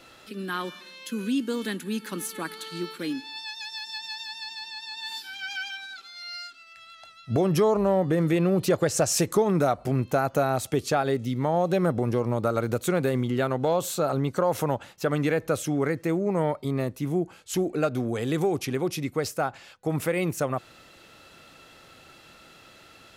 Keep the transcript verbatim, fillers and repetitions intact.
now to rebuild and reconstruct Ukraine. Buongiorno, benvenuti a questa seconda puntata speciale di Modem. Buongiorno dalla redazione, da Emiliano Boss al microfono. Siamo in diretta su Rete uno, in tivù su La due. Le voci, le voci di questa conferenza, una